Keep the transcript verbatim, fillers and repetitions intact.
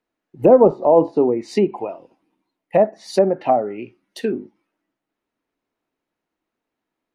There was also a sequel, Pet Sematary two.